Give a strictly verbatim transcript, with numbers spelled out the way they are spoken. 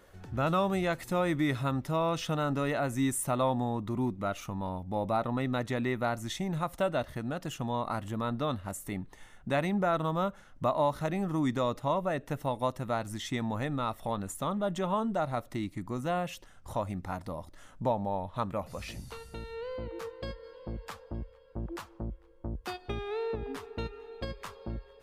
به نام یکتای بی همتا. شنونده‌های عزیز سلام و درود بر شما. با برنامه مجله ورزشی این هفته در خدمت شما ارجمندان هستیم. در این برنامه به آخرین رویدادها و اتفاقات ورزشی مهم افغانستان و جهان در هفته‌ای که گذشت خواهیم پرداخت. با ما همراه باشیم.